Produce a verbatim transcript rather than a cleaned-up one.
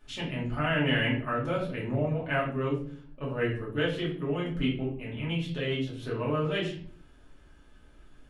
and pioneering are thus a normal outgrowth of a progressive growing people in any stage of civilization.